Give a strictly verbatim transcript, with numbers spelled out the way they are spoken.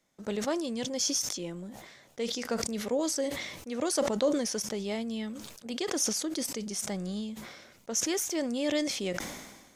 заболевания нервной системы, такие как неврозы, неврозоподобные состояния, вегетососудистые дистонии, последствия нейроинфекций,